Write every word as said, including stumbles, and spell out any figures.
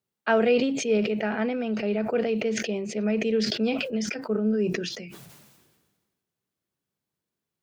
Aurreiritziek eta han-hemenka irakur daitezkeen zenbait iruzkinek neskak urrundu dituzte.